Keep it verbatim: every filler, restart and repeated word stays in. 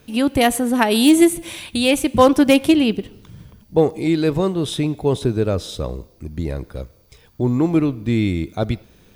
ter essas raízes e esse ponto de equilíbrio. Bom, e levando-se em consideração, Bianca, o número de habitantes